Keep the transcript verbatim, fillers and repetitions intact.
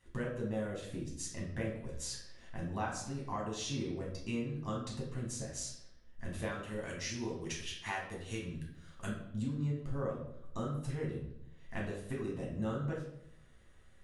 spread the marriage feasts and banquets. And lastly Ardashir went in unto the princess, and found her a jewel which had been hidden, an union pearl unthreaded, and a filly that none but